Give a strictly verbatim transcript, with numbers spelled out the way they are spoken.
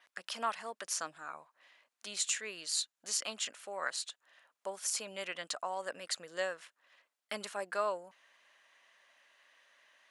I cannot help it somehow. These trees, this ancient forest, both seem knitted into all that makes me live. And if I go...